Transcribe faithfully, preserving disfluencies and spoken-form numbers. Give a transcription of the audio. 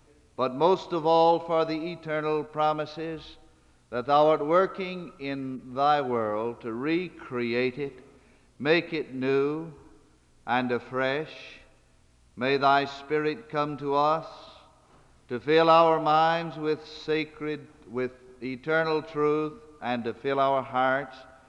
but most of all for the eternal promises that thou art working in thy world to recreate it, make it new and afresh. May thy Spirit come to us to fill our minds with sacred, with eternal truth, and to fill our hearts